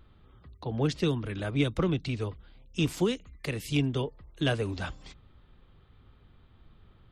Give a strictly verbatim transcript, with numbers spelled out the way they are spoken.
como este hombre le había prometido, y fue creciendo la deuda.